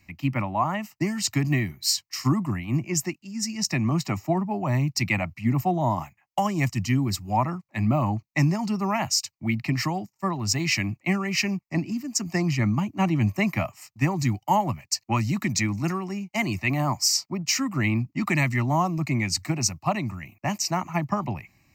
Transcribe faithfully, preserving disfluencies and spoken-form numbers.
To keep it alive, there's good news. TruGreen is the easiest and most affordable way to get a beautiful lawn. All you have to do is water and mow, and they'll do the rest. Weed control, fertilization, aeration, and even some things you might not even think of. They'll do all of it, while you can do literally anything else. With TruGreen, you can have your lawn looking as good as a putting green. That's not hyperbole.